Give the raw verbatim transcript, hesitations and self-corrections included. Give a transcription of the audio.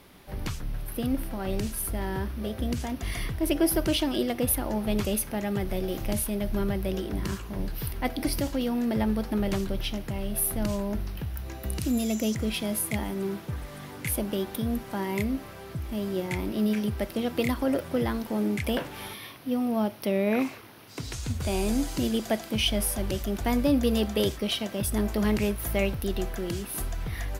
tin foil sa baking pan. Kasi gusto ko siyang ilagay sa oven guys para madali. Kasi nagmamadali na ako. At gusto ko yung malambot na malambot siya guys. So, inilagay ko siya sa ano, sa baking pan. Ayan. Inilipat ko siya. Pinakulo ko lang konti yung water. Then, nilipat ko siya sa baking pan. Then, binibake ko siya guys ng two hundred thirty degrees.